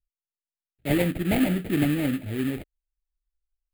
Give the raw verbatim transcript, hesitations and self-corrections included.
Valentinena nitie mang'eny ahinya.